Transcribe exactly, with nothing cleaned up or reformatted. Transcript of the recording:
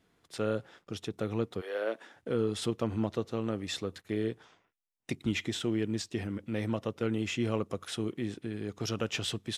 prostě takhle to je, jsou tam hmatatelné výsledky. Ty knížky jsou jedny z těch nejhmatatelnějších, ale pak jsou i jako řada časopisů,